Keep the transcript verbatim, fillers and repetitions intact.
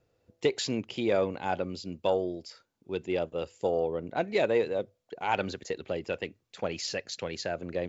Dixon, Keown, Adams, and Bold with the other four, and and yeah, they uh, Adams in particular played I think twenty-six, twenty-seven games.